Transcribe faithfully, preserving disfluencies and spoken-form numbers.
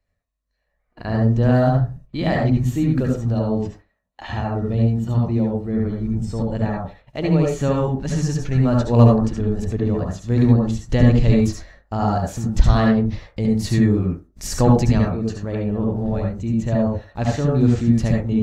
And uh, yeah, you can see we've got some of the old uh, remains of the old river. You can sort that out. Anyway, so this is just pretty much all I wanted to do in this video. I just really wanted to dedicate uh, some time into sculpting out your terrain a little more in detail. I've shown you a few techniques.